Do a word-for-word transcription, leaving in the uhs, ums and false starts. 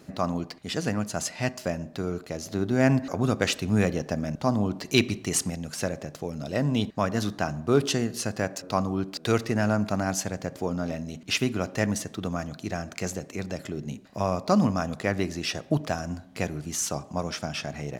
tanult, és ezernyolcszázhetventől kezdődően a Budapesti Műegyetemen tanult, építészmérnök szeretett volna lenni, majd ezután bölcsészetet tanult, történelemtanár szeretett volna lenni, és végül a természettudományok iránt kezdett érdeklődni. A tanulmányok elvégzése után kerül vissza Marosvásárhelyre.